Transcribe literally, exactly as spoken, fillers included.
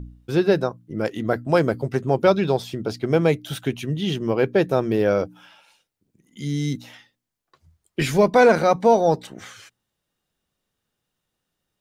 The Dead, hein. Il m'a, il m'a, moi, il m'a complètement perdu dans ce film, parce que même avec tout ce que tu me dis, je me répète, hein, mais euh, il... je vois pas le rapport entre...